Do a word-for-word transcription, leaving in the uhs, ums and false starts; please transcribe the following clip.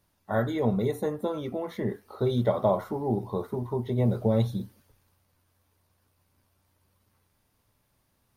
而利用梅森增益公式可以找到输入和输出之间的关系。